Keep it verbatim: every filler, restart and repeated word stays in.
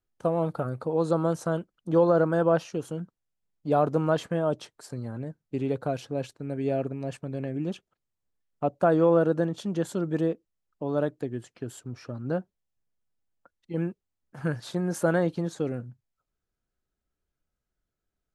Tamam kanka. O zaman sen yol aramaya başlıyorsun. Yardımlaşmaya açıksın yani. Biriyle karşılaştığında bir yardımlaşma dönebilir. Hatta yol aradığın için cesur biri olarak da gözüküyorsun şu anda. Şimdi, şimdi sana ikinci sorun.